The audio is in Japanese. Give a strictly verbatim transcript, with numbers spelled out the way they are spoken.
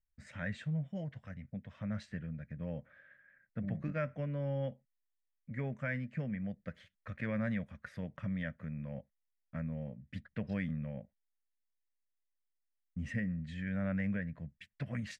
最初の方とかに本当話してるんだけど、だうん。僕がこの業界に興味持ったきっかけは何を隠そう神谷くんのあのビットコインのにせんじゅうななねんぐらいにこうビットコイン知っ